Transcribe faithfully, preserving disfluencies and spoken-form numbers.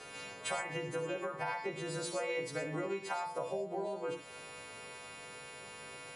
trying to deliver packages this way. It's been really tough. The whole world was